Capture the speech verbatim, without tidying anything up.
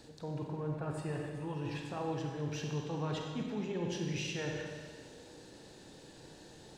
tą dokumentację złożyć w całość, żeby ją przygotować i później oczywiście